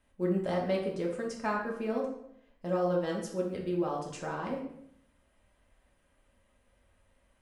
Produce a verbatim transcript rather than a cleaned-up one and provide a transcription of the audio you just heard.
Wouldn't that make a difference, Copperfield? At all events, wouldn't it be well to try?